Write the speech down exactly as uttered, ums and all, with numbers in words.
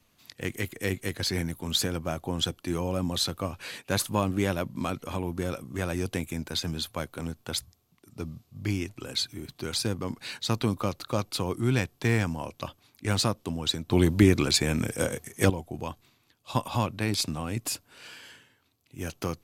eikä siihen niin kuin selvää konseptia ole olemassakaan. Tästä vaan vielä, mä haluan vielä, vielä jotenkin tässä esimerkiksi vaikka nyt tästä The Beatles-yhtiössä. Se, satuin kat- katsoa Yle Teemalta, ihan sattumoisin tuli Beatlesien elokuva Hard Day's Night. Ja tota,